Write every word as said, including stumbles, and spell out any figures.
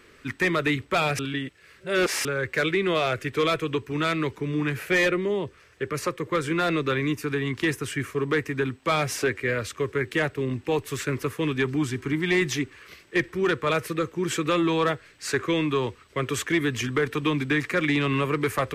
il tema dei passi. Eh, Carlino ha titolato dopo un anno Comune fermo. È passato quasi un anno dall'inizio dell'inchiesta sui furbetti del P A S che ha scoperchiato un pozzo senza fondo di abusi e privilegi, eppure Palazzo d'Accursio da allora, secondo quanto scrive Gilberto Dondi del Carlino, non avrebbe fatto